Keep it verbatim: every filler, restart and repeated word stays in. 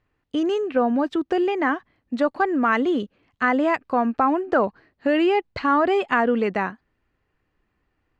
ᱤᱧᱤᱧ ᱨᱚᱢᱚᱡ ᱩᱛᱟᱹᱨ ᱞᱮᱱᱟ ᱡᱚᱠᱷᱚᱱ ᱢᱟᱞᱤ ᱟᱞᱮᱭᱟᱜ ᱠᱚᱢᱯᱟᱣᱩᱱᱰ ᱫᱚ ᱦᱟᱹᱲᱭᱟᱹᱲ ᱴᱷᱟᱶ ᱨᱮᱭ ᱟᱹᱨᱩ ᱞᱮᱫᱟ ᱾